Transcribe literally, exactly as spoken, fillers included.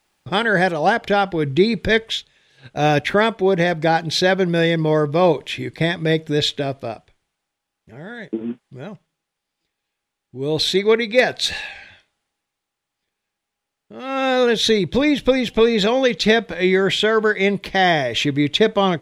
Hunter had a laptop with D pics, uh, Trump would have gotten seven million more votes. You can't make this stuff up. All right. Mm-hmm. Well, we'll see what he gets. Uh, let's see. Please, please, please only tip your server in cash. If you tip on a